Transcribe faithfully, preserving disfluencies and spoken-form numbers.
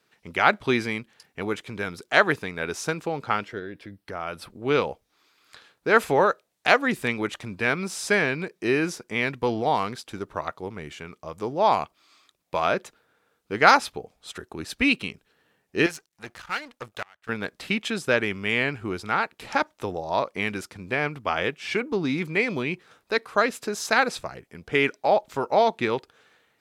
and God-pleasing, and which condemns everything that is sinful and contrary to God's will. Therefore, everything which condemns sin is and belongs to the proclamation of the law. But the gospel, strictly speaking, is the kind of doctrine that teaches that a man who has not kept the law and is condemned by it should believe, namely, that Christ has satisfied and paid all, for all guilt,